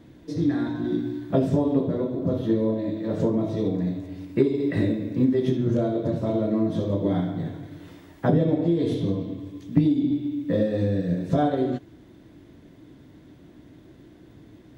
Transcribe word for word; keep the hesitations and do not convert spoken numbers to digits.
destinati al fondo per l'occupazione e la formazione e eh, invece di usarla per fare la nonna salvaguardia. Abbiamo chiesto di eh, fare